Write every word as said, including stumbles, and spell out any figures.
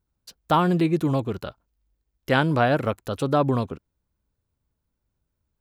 ताण लेगीत उणो करता. त्यान भायर रगताचो दाब उणो करता.